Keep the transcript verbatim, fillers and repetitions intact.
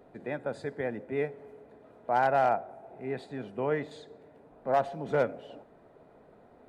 Dentro da C P L P para estes dois próximos anos.